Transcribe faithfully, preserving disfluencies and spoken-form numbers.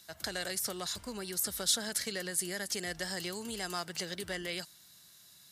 قال رئيس الحكومة يوسف شاهد خلال زيارة أداها اليوم إلى معبد الغريب